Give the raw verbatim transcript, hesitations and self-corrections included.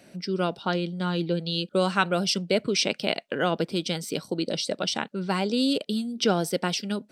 جوراب‌های نایلونی رو همراهشون بپوشه که رابطه جنسی خوبی داشته باشن، ولی این جاذبه‌شون رو